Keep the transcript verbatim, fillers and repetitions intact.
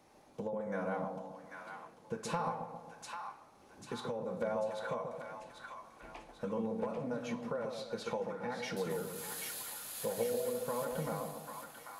blowing that out. The top is called the valve cup. And the little button that you press is called the actuator. The hole in the product come out.